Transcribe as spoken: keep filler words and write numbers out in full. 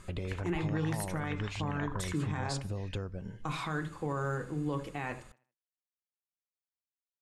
and I really strive hard to have a hardcore look at